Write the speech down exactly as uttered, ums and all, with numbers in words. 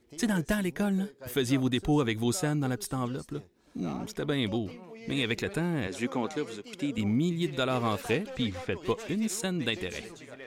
Tu sais, dans le temps à l'école, là, vous faisiez vos dépôts avec vos scènes dans la petite enveloppe, là. Mmh, c'était bien beau. Mais avec le temps, à ce vieux compte-là vous a coûté des milliers de dollars en frais, puis vous ne faites pas une scène d'intérêt.